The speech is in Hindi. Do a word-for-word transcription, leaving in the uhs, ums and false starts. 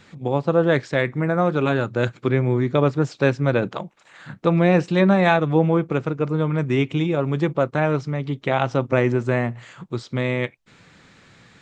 बहुत सारा जो एक्साइटमेंट है ना वो चला जाता है पूरी मूवी का, बस मैं स्ट्रेस में रहता हूँ। तो मैं इसलिए ना यार वो मूवी प्रेफर करता हूँ जो मैंने देख ली और मुझे पता है उसमें कि क्या सरप्राइजेस हैं उसमें।